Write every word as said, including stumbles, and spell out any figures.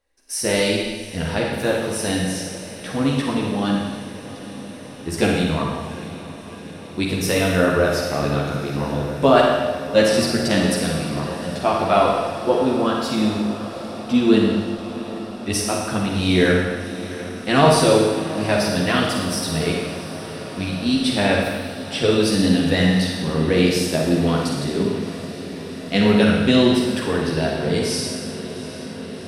say, in a hypothetical sense, twenty twenty-one is going to be normal. We can say under our breaths, probably not going to be normal, but let's just pretend it's going to be normal and talk about what we want to do in this upcoming year. And also, we have some announcements to make. We each have chosen an event or a race that we want to do, and we're going to build towards that race.